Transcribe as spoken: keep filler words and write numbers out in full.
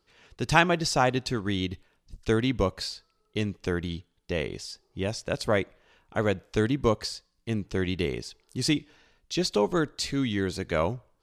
The time I decided to read thirty books in thirty days. Yes, that's right. I read thirty books in thirty days. You see, just over two years ago,